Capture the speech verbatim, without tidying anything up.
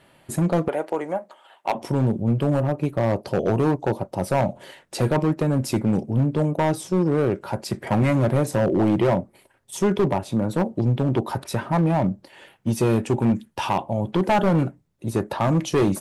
생각을 해버리면 앞으로는 운동을 하기가 더 어려울 것 같아서 제가 볼 때는 지금은 운동과 술을 같이 병행을 해서 오히려 술도 마시면서 운동도 같이 하면 이제 조금 다, 어, 또 다른 이제 다음 주에